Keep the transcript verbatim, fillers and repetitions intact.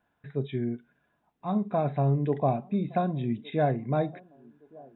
テスト中。アンカーサウンドカー ピーさんじゅういちアイ マイク